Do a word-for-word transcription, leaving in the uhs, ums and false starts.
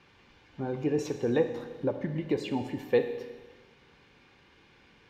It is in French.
Malgré cette lettre, la publication fut faite.